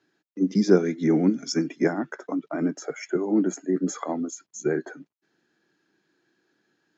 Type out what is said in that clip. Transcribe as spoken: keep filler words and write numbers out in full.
In dieser Region sind Jagd und eine Zerstörung des Lebensraumes selten.